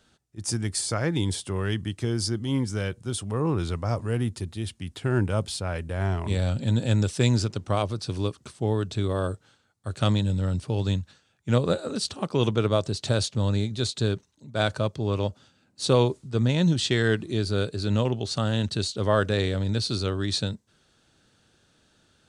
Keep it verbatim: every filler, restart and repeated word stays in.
it's an exciting story because it means that this world is about ready to just be turned upside down. Yeah, and and the things that the prophets have looked forward to are are coming and they're unfolding. You know, let's talk a little bit about this testimony, just to back up a little. So the man who shared is a is a notable scientist of our day. I mean, this is a recent